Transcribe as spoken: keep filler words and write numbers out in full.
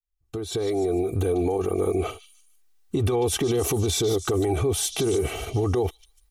för sängen den morgonen. Idag skulle jag få besöka min hustru, vår dotter.